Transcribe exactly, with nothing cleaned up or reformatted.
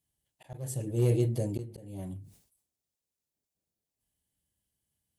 حاجة سلبية جدا جدا يعني.